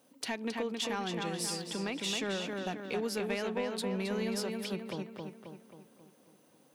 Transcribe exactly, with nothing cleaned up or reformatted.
technical, technical challenges, challenges to make, to make sure, sure that, that it was available, available to millions, millions of people. people.